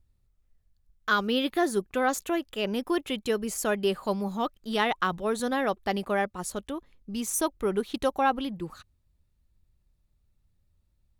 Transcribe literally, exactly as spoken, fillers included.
America যুক্তৰাষ্ট্ৰই কেনেকৈ তৃতীয় বিশ্বৰ দেশসমূহক ইয়াৰ আৱৰ্জনা ৰপ্তানি কৰাৰ পাছতো বিশ্বক প্ৰদূষিত কৰা বুলি দোষ